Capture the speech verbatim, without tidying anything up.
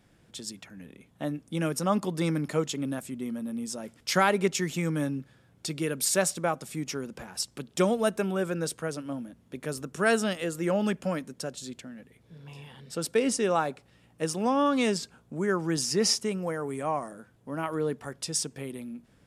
which is eternity. And, you know, it's an uncle demon coaching a nephew demon, and he's like, try to get your human to get obsessed about the future or the past, but don't let them live in this present moment, because the present is the only point that touches eternity. Man. So it's basically like, as long as we're resisting where we are, we're not really participating